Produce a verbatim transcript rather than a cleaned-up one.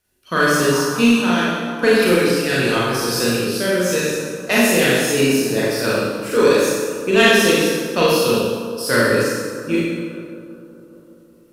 Parsons, Peapod, Prince George's County Office of Central Services, S A I C, Sodexo, Truist, United States Postal Service, U-